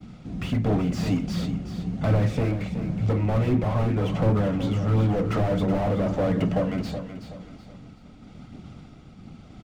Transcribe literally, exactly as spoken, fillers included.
people need seats. And I think the money behind those programs is really what drives a lot of athletic departments.